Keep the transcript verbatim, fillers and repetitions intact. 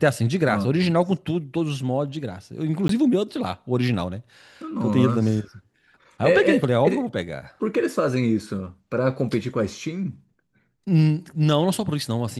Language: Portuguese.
Tem assim, de graça. Ah. Original com tudo, todos os mods de graça. Eu, inclusive o meu de lá, o original, né? Nossa. Eu tenho também. Aí eu peguei, é, falei, ó, ele... vou pegar. Por que eles fazem isso? Pra competir com a Steam? Hum, não, não só por isso, não. Assim,